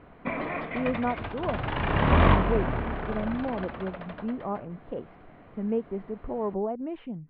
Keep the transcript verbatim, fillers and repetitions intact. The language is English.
He is not sure. Wait, but a moment will be are encased to make this deplorable admission.